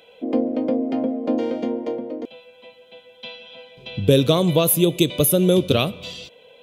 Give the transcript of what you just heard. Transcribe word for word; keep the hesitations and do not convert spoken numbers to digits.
बेलगाम वासियों के पसंद में उतरा